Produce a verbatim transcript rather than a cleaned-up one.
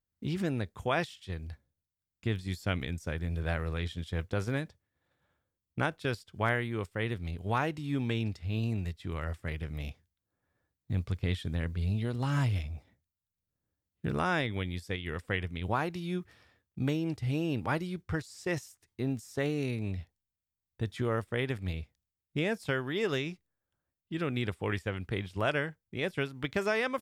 even the question gives you some insight into that relationship, doesn't it? Not just, why are you afraid of me? Why do you maintain that you are afraid of me? The implication there being you're lying. You're lying when you say you're afraid of me. Why do you maintain? Why do you persist in saying that you are afraid of me? The answer, really, you don't need a forty-seven page letter. The answer is because I am afraid.